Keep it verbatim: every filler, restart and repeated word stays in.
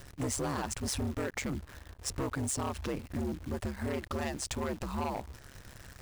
This last was from Bertram, spoken softly and with a hurried glance toward the hall.